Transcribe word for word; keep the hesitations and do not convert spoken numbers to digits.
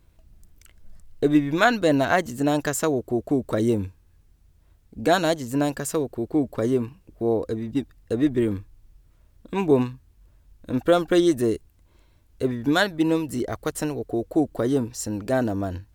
Abibiman bɛn na agyedze n'ankasa wɔ kookoo kwaeɛ mu. Ghana agyedze n'ankasa wɔ kookoo kwaeɛ mu wɔ abibi abibire mu. Mbom, mprɛmprɛ yi dze, abibiman binom dze akɔtsen wɔ kookoo kwaeɛ mu sen Ghanaman.